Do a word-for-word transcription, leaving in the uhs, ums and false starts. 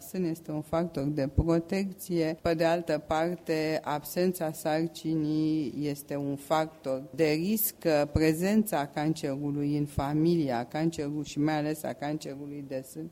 Este un factor de protecție. Pe de altă parte, absența sarcinii este un factor de risc. Prezența cancerului în familia, cancerul și mai ales a cancerului de sân,